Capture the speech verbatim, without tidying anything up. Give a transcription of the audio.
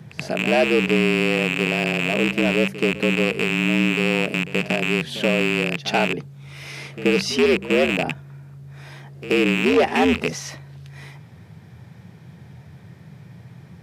Se ha hablado de, de la, la última vez que todo el mundo empezó a decir soy uh, Charlie. Pero si recuerda, el día antes